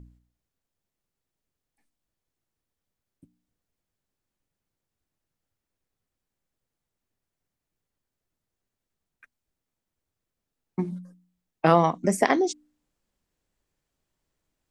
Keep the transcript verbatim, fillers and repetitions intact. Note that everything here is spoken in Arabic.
اه بس انا